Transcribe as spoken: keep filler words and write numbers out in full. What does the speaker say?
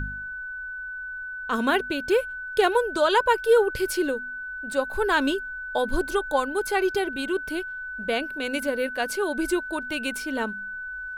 আমার পেটে কেমন দলা পাকিয়ে উঠেছিল যখন আমি অভদ্র কর্মচারীটার বিরুদ্ধে ব্যাঙ্ক ম্যানেজারের কাছে অভিযোগ করতে গেছিলাম।